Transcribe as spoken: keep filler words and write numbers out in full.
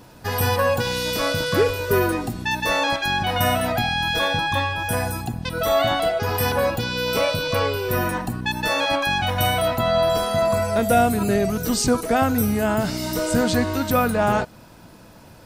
Ainda me lembro do seu caminhar, seu jeito de olhar.